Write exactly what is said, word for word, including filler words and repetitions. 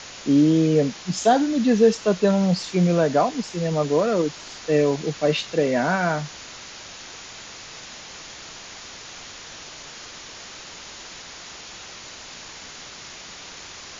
E sabe me dizer se tá tendo uns filmes legais no cinema agora? Ou, é, ou, ou pra estrear?